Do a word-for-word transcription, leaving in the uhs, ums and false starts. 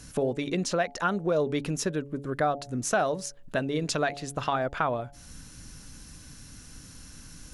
For the intellect and will be considered with regard to themselves, then the intellect is the higher power.